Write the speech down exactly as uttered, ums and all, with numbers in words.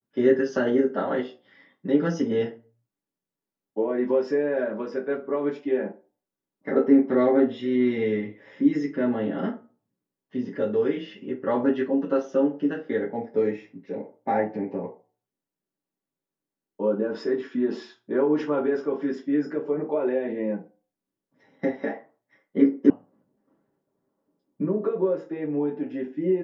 Queria ter saído e tal, mas nem consegui. Pô, e você, você teve prova de quê? Cara, eu tenho prova de física amanhã, física dois e prova de computação quinta-feira, comp dois, então, Python, então. Pô, deve ser difícil. Eu, a última vez que eu fiz física foi no colégio ainda. E- e- Nunca gostei muito de física.